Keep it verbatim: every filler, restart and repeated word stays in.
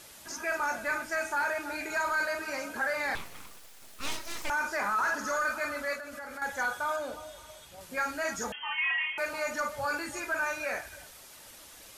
इसके माध्यम से सारे मीडिया वाले भी यहीं खड़े हैं, से हाथ जोड़ के निवेदन करना चाहता हूं कि हमने के लिए जो पॉलिसी बनाई है